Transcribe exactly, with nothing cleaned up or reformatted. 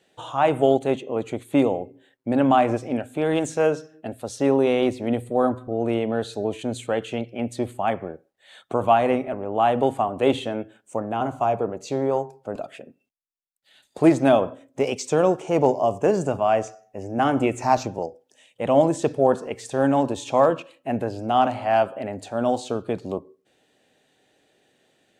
High voltage electric field minimizes interferences and facilitates uniform polymer solution stretching into fiber, providing a reliable foundation for nanofiber material production. Please note, the external cable of this device is non-detachable. It only supports external discharge and does not have an internal circuit loop.